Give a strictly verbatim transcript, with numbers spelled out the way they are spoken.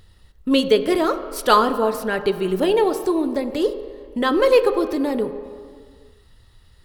మీ దగ్గర star wars నాటి విలువైన వస్తువు ఉందంటే నమ్మలేకపోతున్నాను.